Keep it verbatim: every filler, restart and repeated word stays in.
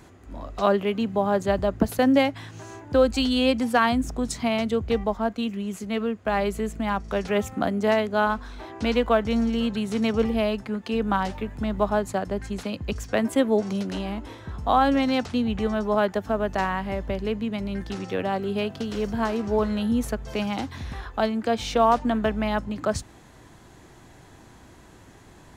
Already बहुत ज़्यादा पसंद है। तो जी ये डिज़ाइंस कुछ हैं जो कि बहुत ही रीज़नेबल प्राइसेस में आपका ड्रेस बन जाएगा। मेरे अकॉर्डिंगली रीज़नेबल है क्योंकि मार्केट में बहुत ज़्यादा चीज़ें एक्सपेंसिव हो गई हुई हैं और मैंने अपनी वीडियो में बहुत दफ़ा बताया है, पहले भी मैंने इनकी वीडियो डाली है कि ये भाई बोल नहीं सकते हैं और इनका शॉप नंबर मैं अपनी कस्ट